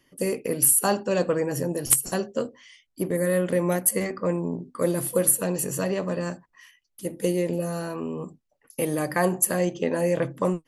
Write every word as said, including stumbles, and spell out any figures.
el salto, la coordinación del salto y pegar el remate con, con la fuerza necesaria para que pegue en la, en la cancha y que nadie responda.